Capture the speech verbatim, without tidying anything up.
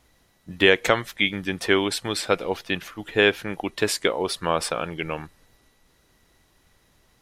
Der Kampf gegen den Terrorismus hat auf den Flughäfen groteske Ausmaße angenommen.